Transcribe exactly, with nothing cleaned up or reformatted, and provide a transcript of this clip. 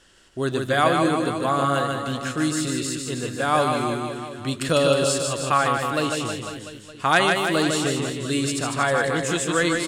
where the value of the bond decreases in the value because of high inflation. High inflation leads to higher interest rates,